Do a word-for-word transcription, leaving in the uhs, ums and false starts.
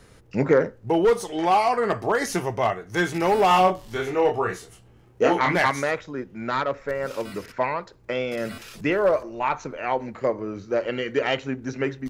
Okay. But what's loud and abrasive about it? There's no loud, there's no abrasive. Yeah, I'm, I'm actually not a fan of the font, and there are lots of album covers that, and they, they actually, this makes me